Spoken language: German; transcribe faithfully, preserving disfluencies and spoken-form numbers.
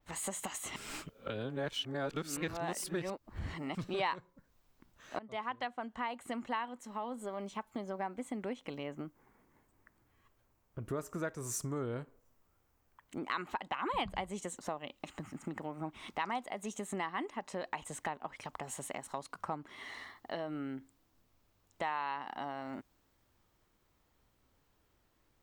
Was ist das? Äh, nicht mehr Lüften, jetzt muss mit. Ja. Und okay. Der hat davon ein paar Exemplare zu Hause und ich habe es mir sogar ein bisschen durchgelesen. Und du hast gesagt, das ist Müll? Am, damals, als ich das, sorry, ich bin ins Mikro gekommen, damals, als ich das in der Hand hatte, als es gerade auch, ich glaube, das ist erst rausgekommen, ähm, da, äh,